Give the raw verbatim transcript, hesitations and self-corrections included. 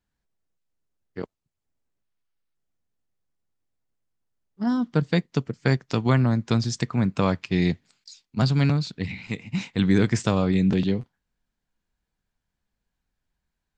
Ah, perfecto, perfecto. Bueno, entonces te comentaba que más o menos el video que estaba viendo yo.